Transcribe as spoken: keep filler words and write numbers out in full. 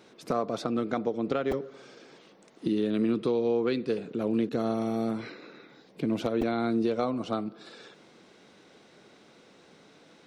Estaba pasando en campo contrario y en el minuto veinte, la única que nos habían llegado, nos han